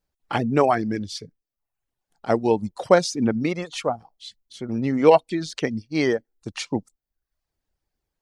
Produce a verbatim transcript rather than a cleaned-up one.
I know I am innocent. I will request an immediate trial so the New Yorkers can hear the truth.